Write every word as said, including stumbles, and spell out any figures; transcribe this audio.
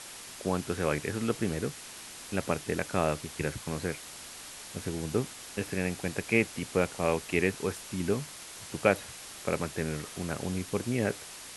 cuánto se va a ir. Eso es lo primero, en la parte del acabado que quieras conocer. Lo segundo es tener en cuenta qué tipo de acabado quieres o estilo en tu casa para mantener una uniformidad